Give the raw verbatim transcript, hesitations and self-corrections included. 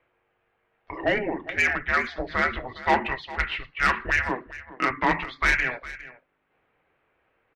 The award came against Los Angeles Dodgers pitcher Jeff Weaver at Dodger Stadium.